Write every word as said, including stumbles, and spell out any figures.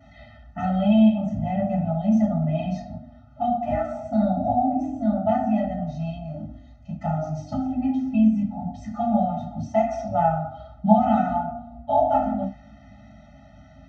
A lei considera que a violência doméstica, qualquer ação ou omissão baseada no gênero, que cause sofrimento físico, psicológico, sexual, moral ou patrimonial,